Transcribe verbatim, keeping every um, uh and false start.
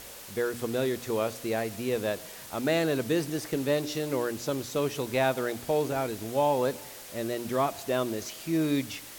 Very familiar to us, the idea that a man at a business convention or in some social gathering pulls out his wallet and then drops down this huge